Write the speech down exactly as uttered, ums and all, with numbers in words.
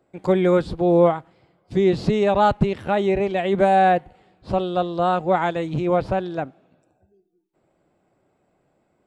كل أسبوع في سيرة خير العباد صلى الله عليه وسلم.